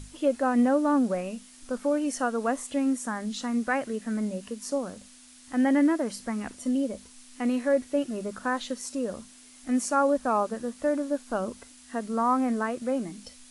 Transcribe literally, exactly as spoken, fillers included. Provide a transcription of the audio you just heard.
He had gone no long way before he saw the westering sun shine brightly from a naked sword, and then another sprang up to meet it, and he heard faintly the clash of steel, and saw withal that the third of the folk had long and light raiment.